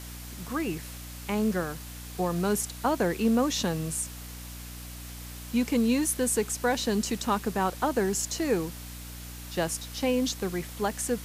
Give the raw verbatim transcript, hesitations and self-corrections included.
grief, anger, or most other emotions. You can use this expression to talk about others too. Just change the reflexive